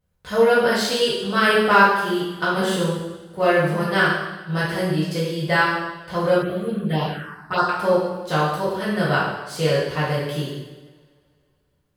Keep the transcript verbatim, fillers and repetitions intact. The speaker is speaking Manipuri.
ꯊꯧꯔꯝ ꯑꯁꯤ ꯃꯥꯏ ꯄꯥꯛꯈꯤ ꯑꯃꯁꯨꯡ ꯀ꯭ꯋꯔꯚꯣꯅ ꯃꯊꯪꯒꯤ ꯆꯍꯤꯗ ꯊꯧꯔꯝ ꯑꯍꯨꯝꯗ ꯄꯥꯛꯊꯣꯛ ꯆꯥꯎꯊꯣꯛꯍꯟꯅꯕ ꯁꯦꯜ ꯊꯥꯗꯈꯤ꯫